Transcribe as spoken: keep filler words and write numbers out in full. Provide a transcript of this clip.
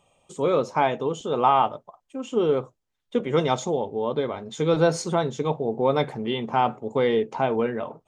所有菜都是辣的吧？就是就比如说你要吃火锅，对吧？你吃个在四川，你吃个火锅，那肯定它不会太温柔。